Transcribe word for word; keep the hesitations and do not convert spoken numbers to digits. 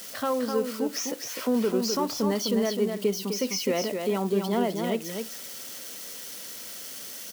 Krause-Fuchs fonde le Centre national d'éducation sexuelle et en devient la directrice.